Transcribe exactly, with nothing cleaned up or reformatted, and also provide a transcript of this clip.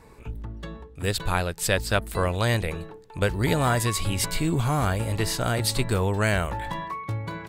This pilot sets up for a landing, but realizes he's too high and decides to go around.